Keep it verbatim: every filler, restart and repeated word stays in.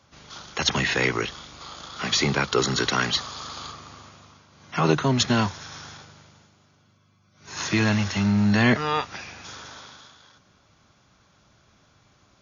That's my favourite. I've seen that dozens of times. How are the gums now? Feel anything there? Uh.